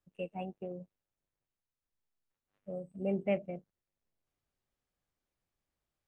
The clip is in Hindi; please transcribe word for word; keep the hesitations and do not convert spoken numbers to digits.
Okay, thank you. तो मिलते हैं फिर।